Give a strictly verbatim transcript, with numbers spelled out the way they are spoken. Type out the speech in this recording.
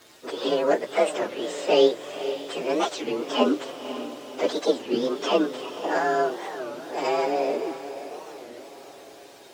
to hear what the first office say to the letter of intent, but it is the intent of uh,